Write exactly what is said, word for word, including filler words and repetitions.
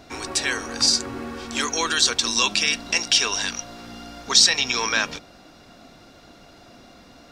with terrorists. Your orders are to locate and kill him. We're sending you a map.